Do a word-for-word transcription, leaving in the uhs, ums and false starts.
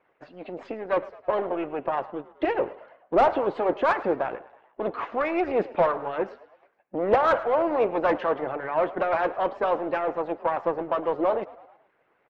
you can see that that's unbelievably possible to do. Well, that's what was so attractive about it. Well, the craziest part was, not only was I charging one hundred dollars, but I had upsells and downsells and cross-sells and bundles and all these